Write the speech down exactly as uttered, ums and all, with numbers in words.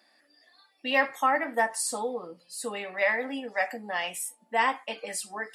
We are part of that soul, so we rarely recognize that it is working.